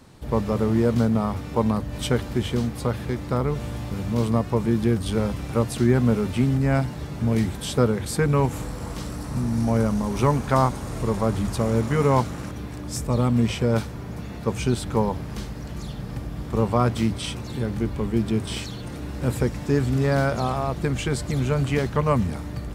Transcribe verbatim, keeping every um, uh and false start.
Gospodarujemy na ponad trzech tysiącach hektarów. Można powiedzieć, że pracujemy rodzinnie. Moich czterech synów, moja małżonka prowadzi całe biuro. Staramy się to wszystko prowadzić, jakby powiedzieć, efektywnie, a tym wszystkim rządzi ekonomia.